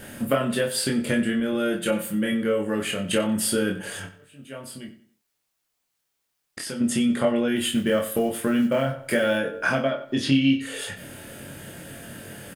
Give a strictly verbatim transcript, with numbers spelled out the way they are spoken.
Van Jefferson, Kendre Miller, Jonathan Mingo, Roschon Johnson. Roschon Johnson, seventeen correlation to be our fourth running back. Uh, how about, is he...